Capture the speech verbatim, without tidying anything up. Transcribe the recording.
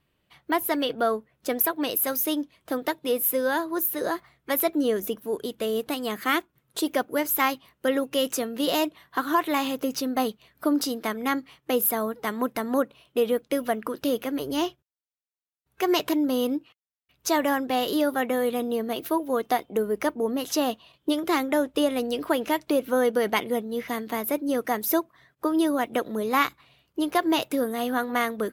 Massage mẹ bầu, chăm sóc mẹ sau sinh, thông tắc tía sữa, hút sữa và rất nhiều dịch vụ y tế tại nhà khác. Truy cập website bluecare chấm vn hoặc hotline hai mươi bốn trên bảy không chín tám năm bảy sáu tám một tám một để được tư vấn cụ thể các mẹ nhé. Các mẹ thân mến, chào đón bé yêu vào đời là niềm hạnh phúc vô tận đối với các bố mẹ trẻ. Những tháng đầu tiên là những khoảnh khắc tuyệt vời bởi bạn gần như khám phá rất nhiều cảm xúc cũng như hoạt động mới lạ. Nhưng các mẹ thường hay hoang mang bởi